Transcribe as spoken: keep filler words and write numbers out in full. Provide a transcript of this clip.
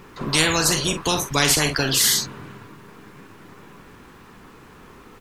There was a heap of bicycles.